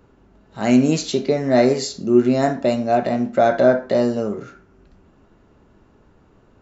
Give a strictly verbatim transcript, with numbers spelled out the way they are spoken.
Hainanese Chicken Rice Durian Pengat and Prata Telur